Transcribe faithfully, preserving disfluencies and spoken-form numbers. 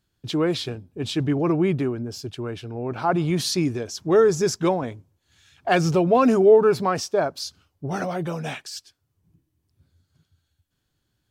situation. It should be, what do we do in this situation, Lord? How do you see this? Where is this going? As the one who orders my steps, where do I go next?